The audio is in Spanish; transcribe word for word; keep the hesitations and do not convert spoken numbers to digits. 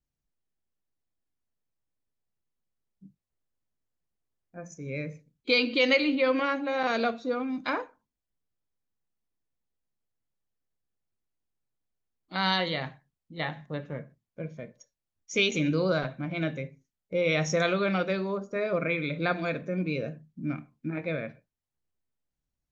Así es. ¿Quién, quién eligió más la, la opción A? Ah, ya, ya, perfecto, perfecto. Sí, sin duda, imagínate. Eh, hacer algo que no te guste, horrible, es la muerte en vida. No, nada que ver.